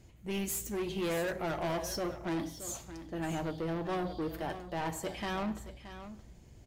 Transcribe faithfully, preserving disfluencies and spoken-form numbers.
These three here are also prints that I have available. We've got Basset Hound,